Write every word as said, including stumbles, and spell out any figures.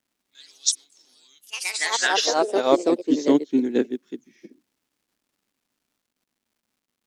Malheureusement pour eux, Flash sera plus puissant qu'ils ne l'avaient prévu.